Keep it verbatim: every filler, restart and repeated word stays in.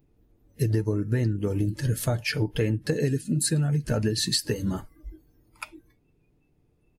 e devolvendo all'interfaccia utente e le funzionalità del sistema.